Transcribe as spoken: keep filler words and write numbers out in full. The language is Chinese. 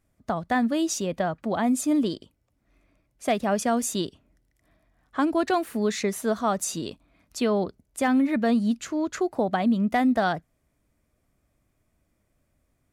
导弹威胁的不安心理。下一条消息，韩国政府十四号起就将日本移出出口白名单的